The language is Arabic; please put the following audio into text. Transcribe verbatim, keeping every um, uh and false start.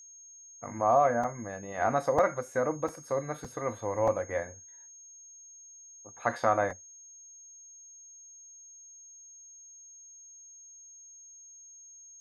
ما اه يا عم، يعني انا اصورك بس يا رب بس تصور نفس الصوره اللي بصورها لك يعني. ما تضحكش عليا.